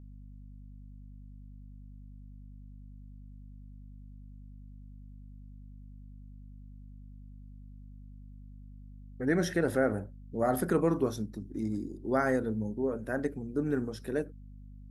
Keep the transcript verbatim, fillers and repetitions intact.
ما دي مشكلة فعلا. وعلى فكرة برضو عشان تبقي واعية للموضوع، انت عندك من ضمن المشكلات